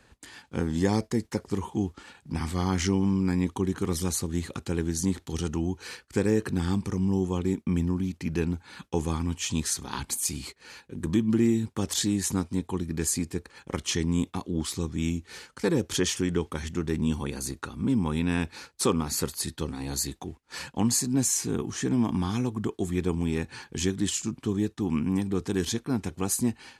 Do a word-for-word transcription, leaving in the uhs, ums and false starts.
Já teď tak trochu navážu na několik rozhlasových a televizních pořadů, které k nám promlouvali minulý týden o vánočních svátcích. K Biblii patří snad několik desítek rčení a úsloví, které přešly do každodenního jazyka. Mimo jiné, co na srdci, to na jazyku. On si dnes už jenom málo kdo uvědomuje, že když tu větu někdo tedy řekne, tak vlastně